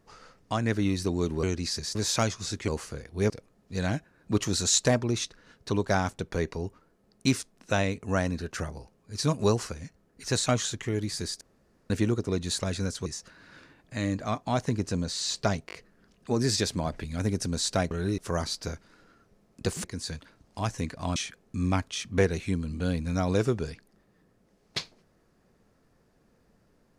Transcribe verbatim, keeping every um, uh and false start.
I never use the word wordy system. The social security, we have, you know, which was established to look after people if they ran into trouble. It's not welfare. It's a social security system. If you look at the legislation, that's what it is. And I, I think it's a mistake. Well, this is just my opinion. I think it's a mistake really for us to, to be concerned. I think I'm a much better human being than they'll ever be.